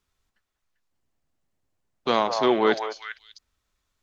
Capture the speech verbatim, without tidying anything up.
对啊，所以我会